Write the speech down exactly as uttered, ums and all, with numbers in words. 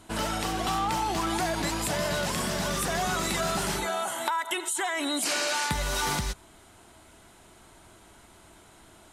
Oh, let me tell you, tell you, I can change your life.